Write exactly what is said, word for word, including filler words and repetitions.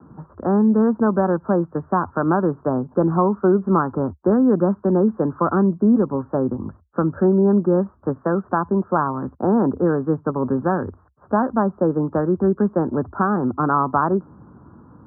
And there's no better place to shop for Mother's Day than Whole Foods Market. They're your destination for unbeatable savings, from premium gifts to show-stopping flowers and irresistible desserts. Start by saving thirty-three percent with Prime on all body